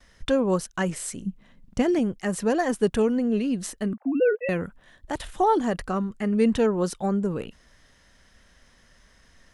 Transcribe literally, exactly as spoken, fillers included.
The was icy, telling as well as the turning leaves and cooler air that fall had come and winter was on the way.